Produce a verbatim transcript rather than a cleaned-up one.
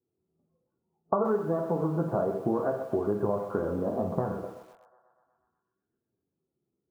Other examples of the type were exported to Australia and Canada.